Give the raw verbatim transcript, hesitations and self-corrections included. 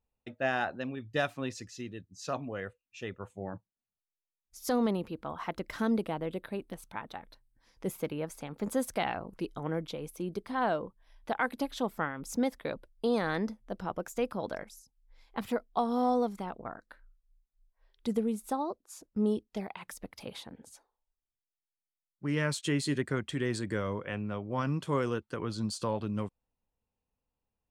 like that, then we've definitely succeeded in some way, shape, or form. So many people had to come together to create this project. The city of San Francisco, the owner J C Decaux, the architectural firm Smith Group, and the public stakeholders. After all of that work, do the results meet their expectations? We asked J C Decaux two days ago, and the one toilet that was installed in November